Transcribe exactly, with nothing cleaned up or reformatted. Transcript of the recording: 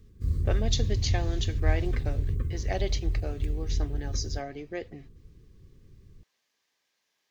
But much of the challenge of writing code is editing code you or someone else has already written.